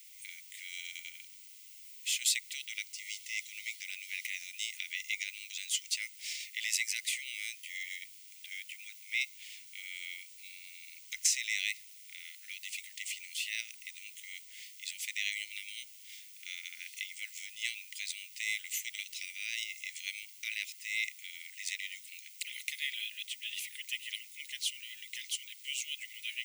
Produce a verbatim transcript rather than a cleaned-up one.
euh, que ce secteur de l'activité économique de la Nouvelle-Calédonie avait également besoin de soutien. Et les exactions hein, du, de, du mois de mai euh, ont accéléré euh, leurs difficultés financières et donc euh, ils ont fait des réunions en amont euh, et ils veulent venir nous présenter le fruit de leur travail et vraiment alerter euh, les élus du Congrès. Alors quel est le, le type de difficultés qu'ils rencontrent? Quels sont, le, quels sont les besoins du monde agricole?